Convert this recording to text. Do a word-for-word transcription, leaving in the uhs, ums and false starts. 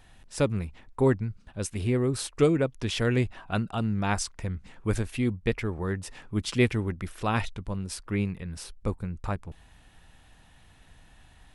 Suddenly, Gordon, as the hero, strode up to Shirley and unmasked him with a few bitter words which later would be flashed upon the screen in a spoken title.